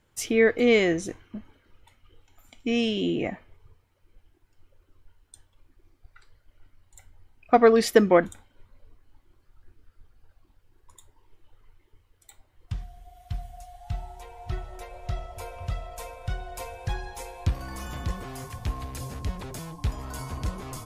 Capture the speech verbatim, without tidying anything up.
Here is the copper loose stem board.